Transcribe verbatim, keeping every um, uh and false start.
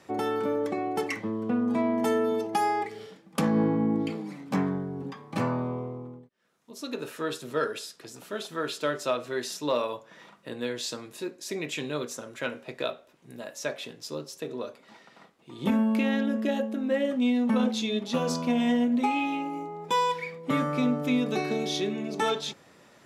Let's look at the first verse, because the first verse starts off very slow, and there's some signature notes that I'm trying to pick up in that section. So let's take a look. You can look at the menu, but you just can't eat. You can feel the cushions, but you